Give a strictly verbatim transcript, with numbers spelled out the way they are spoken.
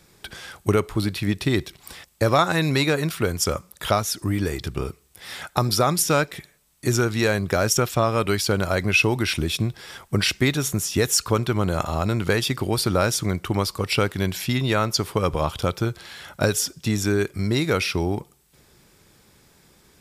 oder Positivität. Er war ein Mega-Influencer, krass relatable. Am Samstag ist er wie ein Geisterfahrer durch seine eigene Show geschlichen und spätestens jetzt konnte man erahnen, welche große Leistungen Thomas Gottschalk in den vielen Jahren zuvor erbracht hatte, als diese Megashow